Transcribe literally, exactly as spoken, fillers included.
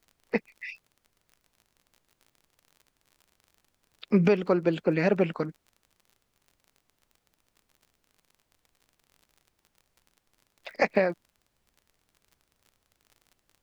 बिल्कुल बिल्कुल यार, बिल्कुल।